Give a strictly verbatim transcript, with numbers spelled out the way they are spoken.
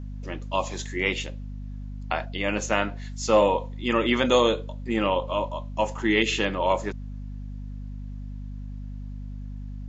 of his creation. Uh, you understand? So, you know, even though, you know, of, of creation or of his